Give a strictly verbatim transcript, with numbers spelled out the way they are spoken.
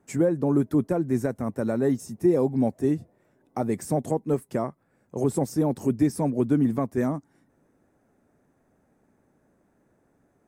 actuelle dans le total des atteintes à la laïcité a augmenté, avec cent trente-neuf cas recensés entre décembre deux mille vingt et un